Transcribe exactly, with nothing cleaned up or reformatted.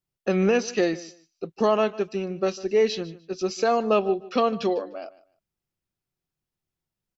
In this case, the product of the investigation is a sound level contour map.